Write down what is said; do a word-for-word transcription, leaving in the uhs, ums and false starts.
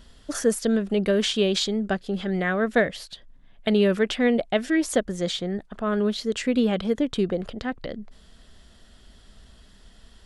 system of negotiation Buckingham now reversed, and he overturned every supposition upon which the treaty had hitherto been conducted.